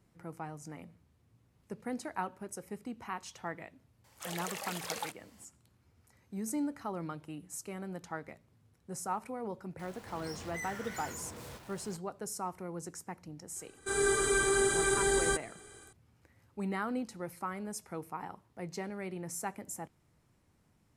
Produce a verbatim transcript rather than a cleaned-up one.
profile's name. The printer outputs a fifty patch target, and now the fun part begins. Using the Color Monkey, scan in the target. The software will compare the colors read by the device versus what the software was expecting to see. We're halfway there. We now need to refine this profile by generating a second set